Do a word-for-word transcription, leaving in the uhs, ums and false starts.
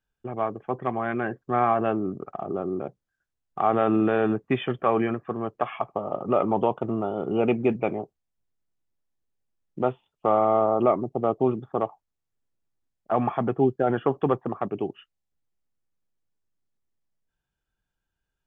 لا، بعد فترة معينة اسمها على ال على ال على ال- التيشيرت او اليونيفورم بتاعها، فلا الموضوع كان غريب جدا يعني. بس فلا ما تابعتوش بصراحة، او ما حبيتهوش يعني، شفته بس ما حبيتهوش.